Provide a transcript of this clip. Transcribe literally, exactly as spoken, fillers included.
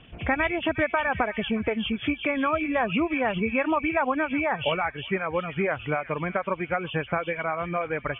Canarias se prepara para que se intensifiquen hoy las lluvias. Guillermo Vila, buenos días. Hola, Cristina, buenos días. La tormenta tropical se está degradando a depresión.